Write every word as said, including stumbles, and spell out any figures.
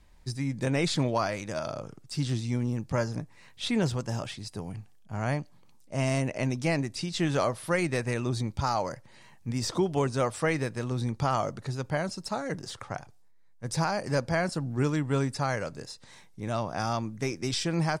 The, the nationwide uh, teachers union president, she knows what the hell she's doing. All right. And, and again, the teachers are afraid that they're losing power. And these school boards are afraid that they're losing power because the parents are tired of this crap. They're tired. The parents are really, really tired of this. You know, um, they, they shouldn't have